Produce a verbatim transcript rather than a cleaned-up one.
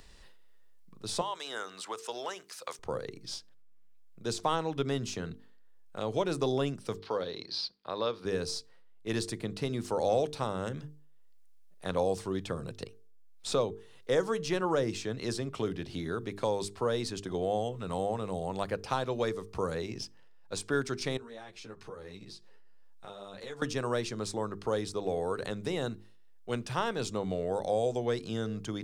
But the psalm ends with the length of praise. This final dimension, uh, what is the length of praise? I love this. It is to continue for all time and all through eternity. So every generation is included here because praise is to go on and on and on, like a tidal wave of praise, a spiritual chain reaction of praise. Uh, every generation must learn to praise the Lord. And then when time is no more, all the way into eternity.